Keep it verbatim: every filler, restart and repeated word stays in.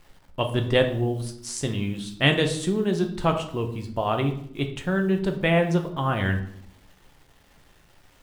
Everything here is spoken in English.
of the dead wolf's sinews, and as soon as it touched Loki's body, it turned into bands of iron